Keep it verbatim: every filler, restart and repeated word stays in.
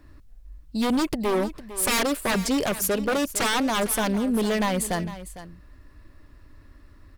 Unit ਦਿਓ ਸਾਰੇ ਫੌਜੀ ਅਫ਼ਸਰ ਬੜੇ ਚਾਅ ਨਾਲ ਸਾਨੂੰ ਮਿਲਣ ਆਏ ਸਨ।